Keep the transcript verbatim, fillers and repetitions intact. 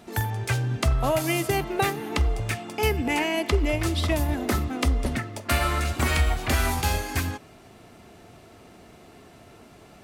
Or is it my imagination?